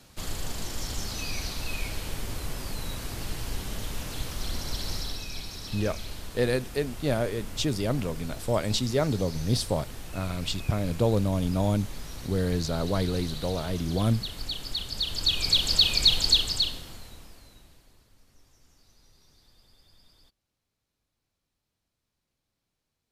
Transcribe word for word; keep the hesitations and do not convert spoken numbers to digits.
Yep. It, it, it, you know, it, she was the underdog in that fight, and she's the underdog in this fight. Um, she's paying a dollar ninety-nine, whereas uh, Wei Li's a dollar eighty-one.